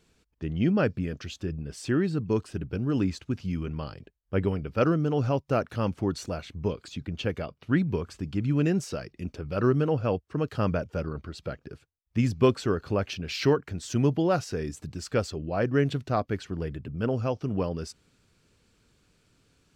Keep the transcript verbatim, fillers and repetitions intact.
then you might be interested in a series of books that have been released with you in mind. By going to veteranmentalhealth.com forward slash books, you can check out three books that give you an insight into veteran mental health from a combat veteran perspective. These books are a collection of short, consumable essays that discuss a wide range of topics related to mental health and wellness.